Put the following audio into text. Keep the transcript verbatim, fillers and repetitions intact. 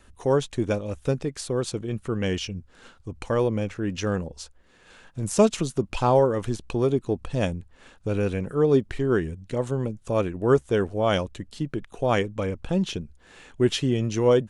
of course, to that authentic source of information, the parliamentary journals. And such was the power of his political pen that at an early period government thought it worth their while to keep it quiet by a pension, which he enjoyed